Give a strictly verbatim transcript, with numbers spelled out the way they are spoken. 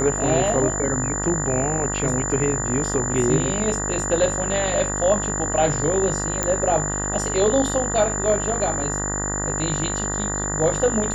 telefone ele falou que É, era muito bom, tinha esse- muito review sobre ele. sim, esse, esse telefone é, é forte, pô, pra jogo assim, ele é brabo. Assim, eu não sou um cara que gosta de jogar, mas é, tem gente que, que gosta muito.